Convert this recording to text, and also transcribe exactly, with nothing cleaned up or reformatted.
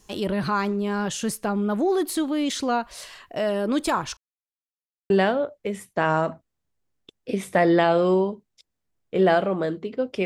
і ригання, щось там на вулицю вийшла, е, ну тяжко. Está, está el lado, el lado romántico que